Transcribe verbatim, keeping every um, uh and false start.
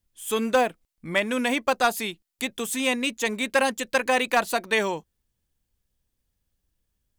ਸੁੰਦਰ! ਮੈਨੂੰ ਨਹੀਂ ਪਤਾ ਸੀ ਕਿ ਤੁਸੀਂ ਇੰਨੀ ਚੰਗੀ ਤਰ੍ਹਾਂ ਚਿੱਤਰਕਾਰੀ ਕਰ ਸਕਦੇ ਹੋ!